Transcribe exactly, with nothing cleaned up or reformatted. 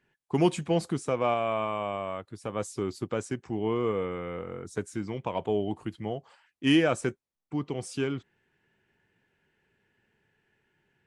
Comment tu penses que ça va, que ça va se, se passer pour eux euh, cette saison par rapport au recrutement et à cette potentielle